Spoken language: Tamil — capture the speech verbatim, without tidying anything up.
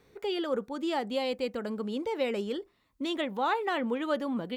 வாழ்க்கையில் ஒரு புதிய அத்தியாயத்தைத் தொடங்கும் இந்த வேளையில், நீங்கள் வாழ்நாள் முழுவதும் மகிழ்ச்சியாக